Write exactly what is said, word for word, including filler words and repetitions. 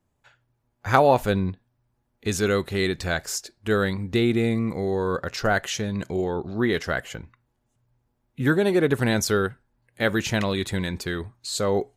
How often is it okay to text during dating or attraction or re-attraction? You're going to get a different answer every channel you tune into, so